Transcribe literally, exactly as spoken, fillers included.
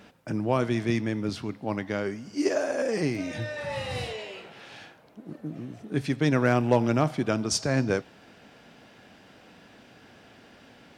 And Y V V members would want to go, yay! If you've been around long enough, you'd understand that.